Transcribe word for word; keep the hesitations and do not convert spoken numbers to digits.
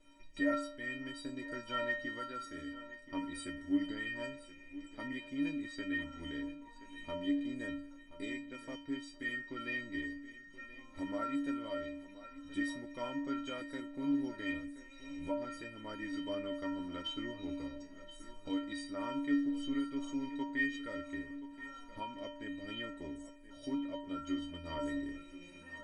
क्या स्पेन में से निकल जाने की वजह से हम इसे भूल गए हैं? हम यकीनन इसे नहीं भूले। हम यकीनन एक दफ़ा फिर स्पेन को लेंगे। हमारी तलवारें जिस मुकाम पर जाकर कुंद हो गईं, वहाँ से हमारी ज़ुबानों का हमला शुरू होगा और इस्लाम के खूबसूरत उसूल को पेश करके हम अपने भाइयों को खुद अपना जुज़ बना लेंगे।